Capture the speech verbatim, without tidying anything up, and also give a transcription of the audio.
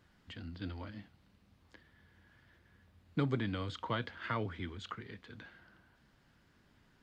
in a way. Nobody knows quite how he was created.